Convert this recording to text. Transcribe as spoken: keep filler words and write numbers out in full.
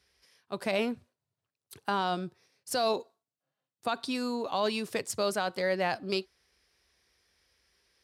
Okay. Um, so fuck you, all you Fitspos out there that make